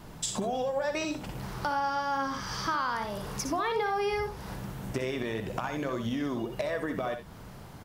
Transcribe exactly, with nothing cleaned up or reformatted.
School already? Uh, hi. Do I know you? David, I know you. Everybody.